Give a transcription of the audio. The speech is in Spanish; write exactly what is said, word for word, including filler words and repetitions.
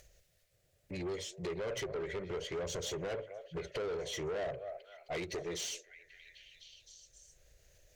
y ves de noche, por ejemplo, si vas a cenar, ves toda la ciudad, ahí tenés